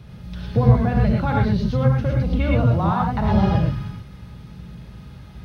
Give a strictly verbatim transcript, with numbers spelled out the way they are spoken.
Former President Carter's historic trip to Cuba live at eleven.